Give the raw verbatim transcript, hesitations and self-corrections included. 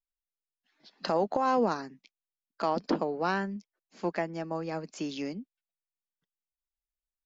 土瓜灣角桃灣附近有無幼稚園？